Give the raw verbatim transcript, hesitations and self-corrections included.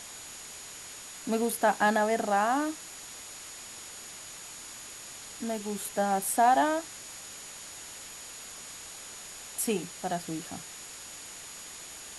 Me gusta Ana Berra, me gusta Sara, sí, para su hija.